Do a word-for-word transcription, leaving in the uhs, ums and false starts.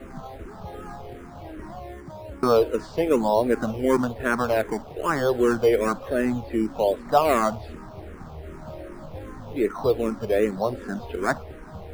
A, a sing-along at the Mormon Tabernacle Choir where they are praying to false gods, the equivalent today in one sense to rec